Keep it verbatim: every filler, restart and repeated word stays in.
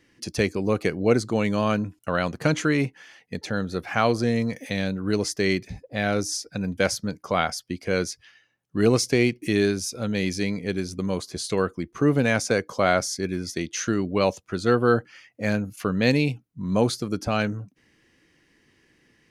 to take a look at what is going on around the country in terms of housing and real estate as an investment class, because real estate is amazing. It is the most historically proven asset class. It is a true wealth preserver. And for many, most of the time,